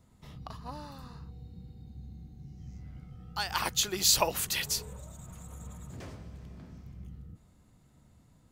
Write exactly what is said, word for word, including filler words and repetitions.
I actually solved it.